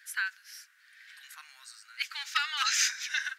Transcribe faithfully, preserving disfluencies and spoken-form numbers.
Estados. E com famosos, né? E com famosos.